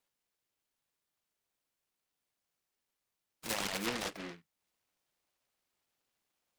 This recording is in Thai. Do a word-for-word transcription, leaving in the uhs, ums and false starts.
อย่ามายุ่งกับกู